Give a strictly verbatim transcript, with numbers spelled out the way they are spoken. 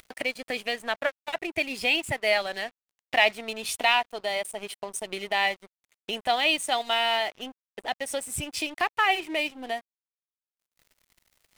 acredita, às vezes, na própria inteligência dela, né? Para administrar toda essa responsabilidade. Então é isso, é uma... a pessoa se sentir incapaz mesmo, né?